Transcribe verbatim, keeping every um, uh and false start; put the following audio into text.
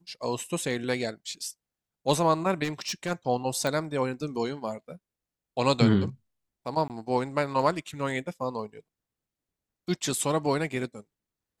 Ağustos, Eylül'e gelmişiz. O zamanlar benim küçükken Town of Salem diye oynadığım bir oyun vardı. Ona Hmm. döndüm. Tamam mı? Bu oyun ben normalde iki bin on yedide falan oynuyordum. üç yıl sonra bu oyuna geri döndüm.